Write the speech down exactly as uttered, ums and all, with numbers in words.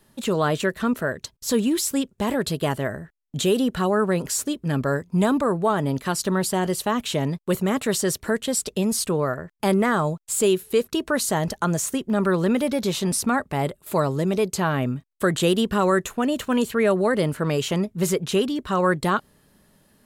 Visualize your comfort so you sleep better together. J D Power ranks Sleep Number number one in customer satisfaction with mattresses purchased in-store. And now, save fifty percent on the Sleep Number Limited Edition Smart Bed for a limited time. For J D Power twenty twenty-three award information, visit j d power dot com.